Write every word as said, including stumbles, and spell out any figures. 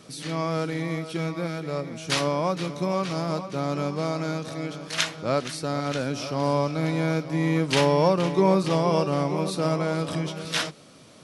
بسیاری که دلم شاد کند در بر خویش بر سر شانه دیوار گذارم و سر خویش